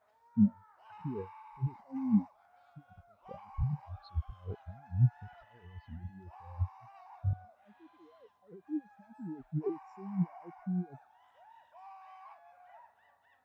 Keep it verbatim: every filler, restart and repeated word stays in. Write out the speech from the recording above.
you know, here, for this one, You're seeing the I P of